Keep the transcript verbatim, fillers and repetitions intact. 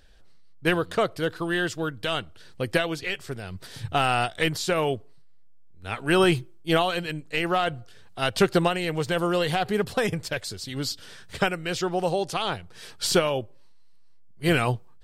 They were cooked. Their careers were done. Like, that was it for them. Uh, and so, not really. You know, and, and A-Rod uh, took the money and was never really happy to play in Texas. He was kind of miserable the whole time. So, you know,